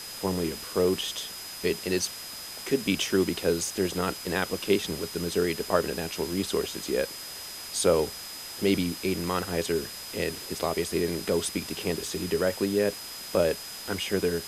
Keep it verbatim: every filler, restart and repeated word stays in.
formally approached, it, it is could be true because there's not an application with the Missouri Department of Natural Resources yet. So maybe Aidan Monheiser and his lobbyists, they didn't go speak to Kansas City directly yet, but I'm sure they're